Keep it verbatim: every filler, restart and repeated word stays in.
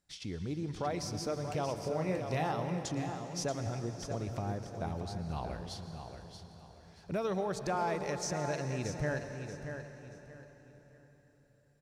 Year. Median price in Southern California down to seven hundred twenty-five thousand dollars. Another horse died at Santa Anita. Parent